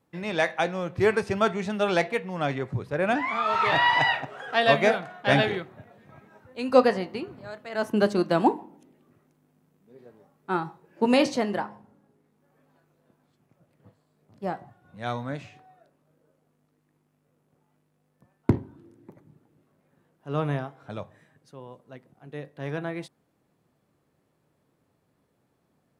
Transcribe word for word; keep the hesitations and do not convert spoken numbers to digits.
నువ్వు theatre cinema చూసిన తర్వాత లెక్కెట్ నువ్వు నాకు చెప్పు, సరేనా? ఇంకొక చెడ్డి ఎవరి పేరు వస్తుందో చూద్దాము. ఉమేష్ చంద్ర. Yeah yeah Umesh. హలో అన్నయ్య. హలో. సో లైక్ అంటే టైగర్ నాగేష్